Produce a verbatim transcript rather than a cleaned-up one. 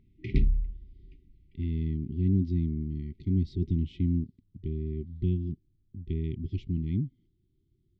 ראינו את זה עם כמה עשרות אנשים בבר בחשמונאים,